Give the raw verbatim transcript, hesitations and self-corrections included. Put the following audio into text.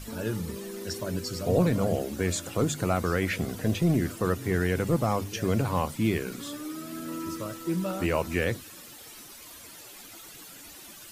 All in all, this close collaboration continued for a period of about two and a half years. The object